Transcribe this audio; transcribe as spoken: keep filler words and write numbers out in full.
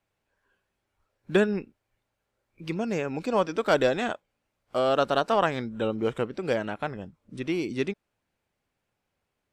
Dan gimana ya, mungkin waktu itu keadaannya uh, rata-rata orang yang di dalam bioskop itu nggak enakan kan. Jadi jadi